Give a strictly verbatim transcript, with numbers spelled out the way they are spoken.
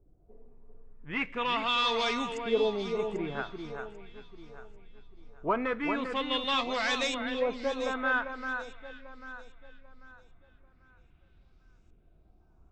ذكرها ويكثر من ذكرها. والنبي صلى الله عليه وسلم